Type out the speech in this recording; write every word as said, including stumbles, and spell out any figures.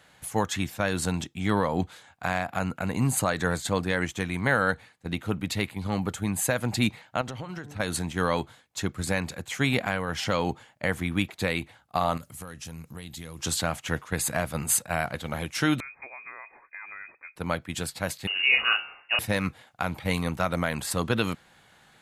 forty thousand euro. Uh, and an insider has told the Irish Daily Mirror that he could be taking home between seventy and one hundred thousand euro to present a three-hour show every weekday on Virgin Radio, just after Chris Evans. Uh, I don't know how true they might be just testing him and paying him that amount. So a bit of a